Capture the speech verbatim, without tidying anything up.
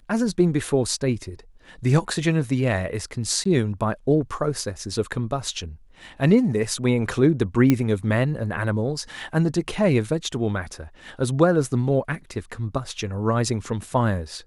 As has been before stated, the oxygen of the air is consumed by all processes of combustion, and in this we include the breathing of men and animals and the decay of vegetable matter, as well as the more active combustion arising from fires.